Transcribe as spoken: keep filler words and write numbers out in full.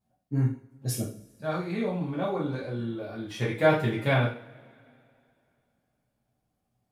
إمم، اسلم. آه، هي من أول ال الشركات اللي كانت